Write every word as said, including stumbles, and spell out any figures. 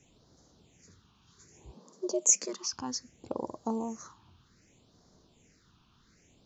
детские рассказы про аллаха